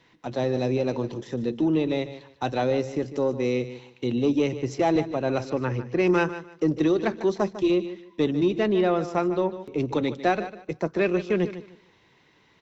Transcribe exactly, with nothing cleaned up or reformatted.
a través de la vía de la construcción de túneles, a través, ¿cierto?, de eh, leyes especiales para las zonas extremas, entre otras cosas que permitan ir avanzando en conectar estas tres regiones.